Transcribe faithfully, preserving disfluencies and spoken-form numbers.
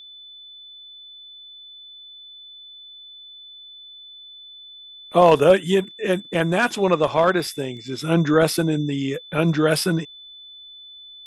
Oh, the you, and and that's one of the hardest things is undressing in the undressing